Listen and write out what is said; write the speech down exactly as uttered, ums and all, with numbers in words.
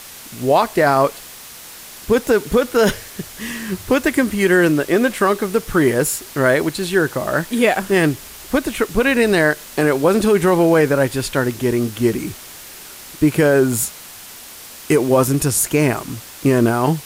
walked out, put the put the put the computer in the in the trunk of the Prius, right, which is your car. Yeah. And put the tr- put it in there, and it wasn't until we drove away that I just started getting giddy because it wasn't a scam, you know.